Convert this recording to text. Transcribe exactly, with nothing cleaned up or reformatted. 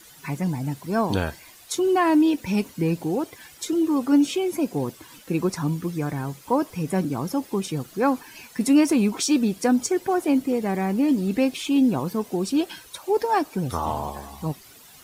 가장 많았고요. 네. 충남이 백사 곳, 충북은 오십삼 곳, 그리고 전북 열아홉 곳, 대전 여섯 곳이었고요. 그중에서 육십이 점 칠 퍼센트에 달하는 이백오십육 곳이 초등학교였습니다. 아.